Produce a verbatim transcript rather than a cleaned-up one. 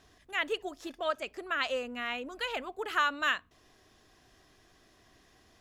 งานที่กูคิดโปรเจกต์ขึ้นมาเองไงมึงก็เห็นว่ากูทำอ่ะ